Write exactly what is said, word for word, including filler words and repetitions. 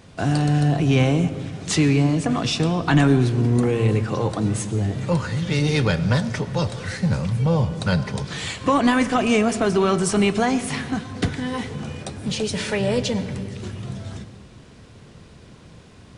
Uh, a year, two years, I'm not sure. I know he was really caught up on this split. Oh, he, he went mental. Well, you know, more mental. But now he's got you, I suppose the world's a sunnier place. uh, and she's a free agent.